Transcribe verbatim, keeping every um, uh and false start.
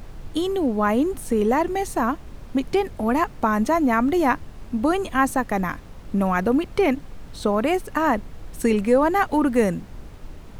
ᱤᱧ wine seller ᱢᱮᱥᱟ ᱢᱤᱫᱴᱟᱝ ᱚᱲᱟᱜ ᱯᱟᱸᱡᱟ ᱧᱟᱢ ᱨᱮᱭᱟᱜ ᱵᱟᱹᱧ ᱟᱸᱥ ᱟᱠᱟᱱᱟ ᱼ ᱱᱚᱶᱟ ᱫᱚ ᱢᱤᱫᱴᱟᱝ ᱥᱚᱨᱮᱥ ᱟᱨ ᱥᱤᱞᱜᱟᱹᱣᱟᱱᱟᱜ ᱩᱨᱜᱟᱹᱱ ᱾